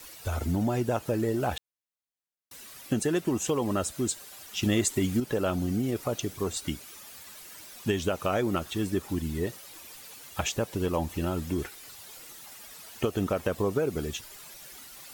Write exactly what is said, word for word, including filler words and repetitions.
dar numai dacă le lași. Înțeleptul Solomon a spus, cine este iute la mânie face prostii. Deci dacă ai un acces de furie, așteaptă-te la un final dur. Tot în cartea Proverbele